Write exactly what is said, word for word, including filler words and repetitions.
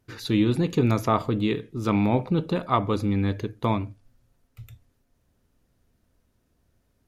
союзників на Заході замовкнути або змінити тон.